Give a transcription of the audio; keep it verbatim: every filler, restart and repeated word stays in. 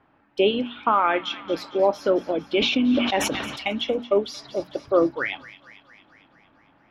Dave Hodge was also auditioned as a potential host of the program.